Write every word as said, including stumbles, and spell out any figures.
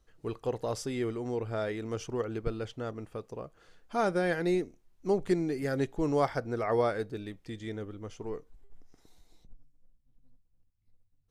والقرطاسية والأمور هاي، المشروع اللي بلشناه من فترة، هذا يعني ممكن يعني يكون واحد من العوائد اللي بتيجينا بالمشروع.